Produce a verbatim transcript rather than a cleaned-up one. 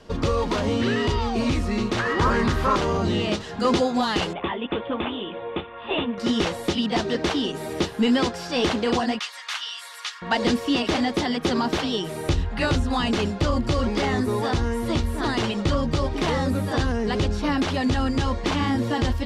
Go wine, easy, wine for me. Yeah, go go wine, a little to waste. Ten gears, speed up the pace. Me milkshake, they wanna get a taste, but them fear cannot tell it to my face. Girls winding, go go dancer. Six timing, go go cancer. Like a champion, no no pants.